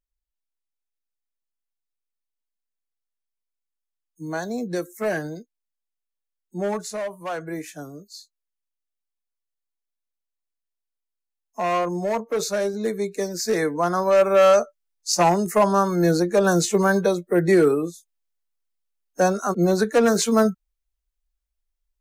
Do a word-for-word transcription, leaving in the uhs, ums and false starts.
many different modes of vibrations, or more precisely we can say whenever uh, sound from a musical instrument is produced, then a musical instrument